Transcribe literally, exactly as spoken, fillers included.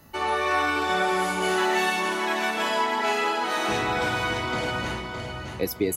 エスビーエス